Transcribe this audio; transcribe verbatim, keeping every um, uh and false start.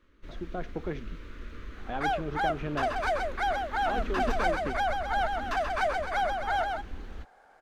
Schutnáš po každý. A já většinou říkám, že ne. Ale čo, utekaj ty.